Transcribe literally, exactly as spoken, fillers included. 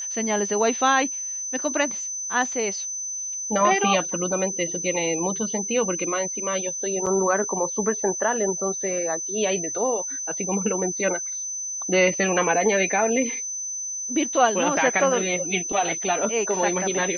señales de Wi-Fi, ¿me comprendes? Hace eso. No, Pero, sí, absolutamente, eso tiene mucho sentido porque más encima yo estoy en un lugar como súper central, entonces aquí hay de todo, así como lo menciona. Debe ser una maraña de cables, virtual, bueno, ¿no? o O sea, sea, todo, cables virtuales, claro, como exactamente. imaginario.